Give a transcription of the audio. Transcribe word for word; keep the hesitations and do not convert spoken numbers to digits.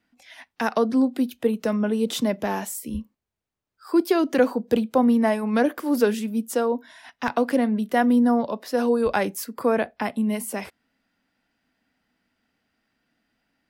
a odlúpiť pritom mliečne pásy. Chuťou trochu pripomínajú mrkvu so živicou a okrem vitamínov obsahujú aj cukor a iné sacharidy.